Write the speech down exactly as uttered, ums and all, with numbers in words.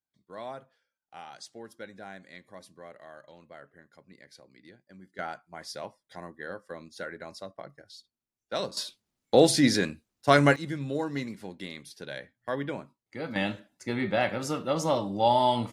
Broad. Uh, Sports Betting Dime and Crossing Broad are owned by our parent company, X L Media. And we've got myself, Connor O'Gara from Saturday Down South Podcast. Fellas, bowl season, talking about even more meaningful games today. How are we doing? Good, man. It's good to be back. That was a, that was a long